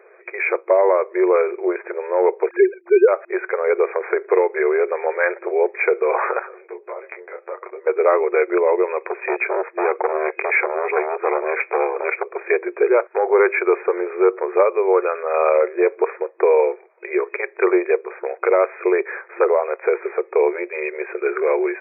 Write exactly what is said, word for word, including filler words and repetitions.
kiša pala, bilo je uistinu mnogo posjetitelja. Iskreno jedva sam se i probio u jednom momentu uopće do, do parkinga, tako da mi je drago da je bila ogromna posjećenost, iako nam je kiša možda izazvala nešto, nešto posjetitelja. Mogu reći da sam izuzetno zadovoljan, lijepo smo to i okitili, lijepo smo okrasili, sa glavne ceste se to vidi i mislim da izgleda uistinu